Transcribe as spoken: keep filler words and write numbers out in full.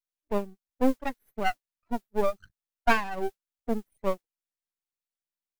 dim bywgraffiad, cofiwch, baw, benthyg.